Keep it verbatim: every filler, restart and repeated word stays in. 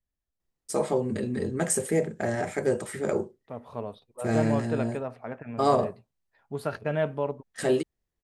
بصراحة الم- الم- المكسب فيها بيبقى حاجة طفيفة قوي. طب خلاص، ف يبقى زي ما قلت لك كده في الحاجات المنزلية اه دي، وسخانات برضو.